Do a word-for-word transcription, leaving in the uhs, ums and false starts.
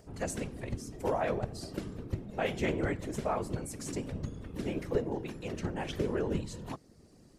Testing phase for iOS. By January two thousand sixteen, Inkling will be internationally released